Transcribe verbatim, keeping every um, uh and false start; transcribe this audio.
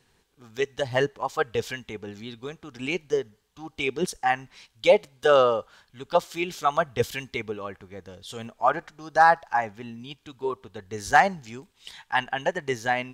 with the help of a different table. We are going to relate the two tables and get the lookup field from a different table altogether. So in order to do that, I will need to go to the design view, and under the design